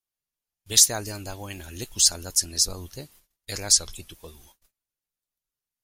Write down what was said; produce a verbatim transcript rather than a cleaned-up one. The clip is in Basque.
Beste aldean dagoena lekuz aldatzen ez badute, erraz aurkituko dugu.